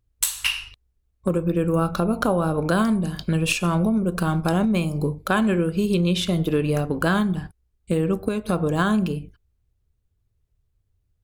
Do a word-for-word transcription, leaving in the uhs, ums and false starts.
Orubiri rwa Kabaka wa Buganda nirushangwa omuri Kampala Mengo kandi ruri haihi n'ishengero rya Buganda eririkwetwa Burange.